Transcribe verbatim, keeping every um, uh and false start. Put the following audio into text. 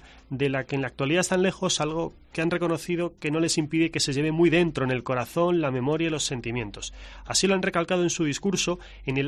de la que en la actualidad están lejos, algo que han reconocido que no les impide que se lleve muy dentro en el corazón, la memoria y los sentimientos. Así lo han recalcado en su discurso en el